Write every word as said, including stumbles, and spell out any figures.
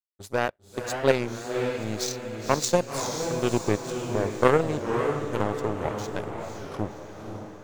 Does that explain these concepts a little bit more thoroughly? You can also watch them. Cool.